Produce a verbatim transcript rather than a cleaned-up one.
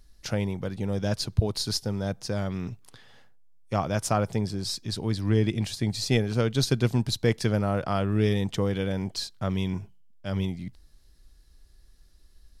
training. But, you know, that support system, that, um, yeah, that side of things is, is always really interesting to see. And so just a different perspective, and I, I really enjoyed it. And I mean, I mean, you,